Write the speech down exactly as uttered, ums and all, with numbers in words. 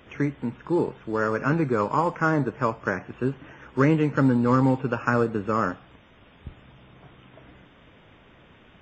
streets, and schools, where I would undergo all kinds of health practices, ranging from the normal to the highly bizarre.